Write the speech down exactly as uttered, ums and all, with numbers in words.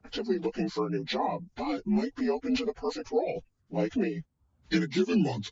actively looking for a new job, but might be open to the perfect role, like me. In a given month,